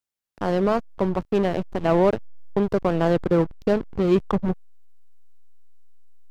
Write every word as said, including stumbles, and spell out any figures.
Además, compagina esta labor junto con la de producción de discos musicales.